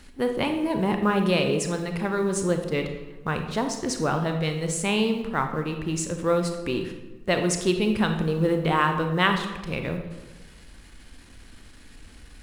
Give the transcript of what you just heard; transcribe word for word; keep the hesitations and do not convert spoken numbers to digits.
The thing that met my gaze when the cover was lifted might just as well have been the same property piece of roast beef that was keeping company with a dab of mashed potato